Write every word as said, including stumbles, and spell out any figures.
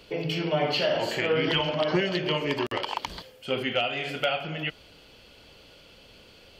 into my chest. Okay, you don't clearly don't need the restroom. So if you got to use the bathroom in your